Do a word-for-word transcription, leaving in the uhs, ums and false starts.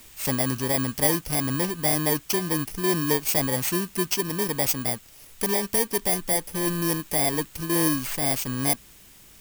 សណ្ដាននរមន្ត្រីថាមនុស្សដែលនៅជុំវិញខ្លួនលោកសានរ៉ាស៊ូគឺជាមនុស្សរដាស់សណ្ដាប់ទៅឡើងទៅគឺតែងតែឃើញមានតែលើកភ្លឺសាសនា